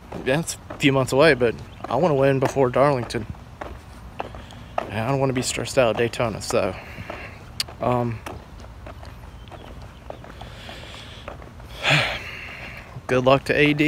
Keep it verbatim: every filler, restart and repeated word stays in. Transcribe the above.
yeah, it's a few months away, but I want to win before Darlington. And I don't want to be stressed out at Daytona, so um, good luck to A D.